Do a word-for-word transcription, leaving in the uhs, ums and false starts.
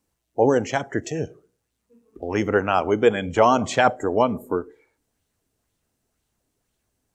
Well, we're in chapter two. Believe it or not, we've been in John chapter one for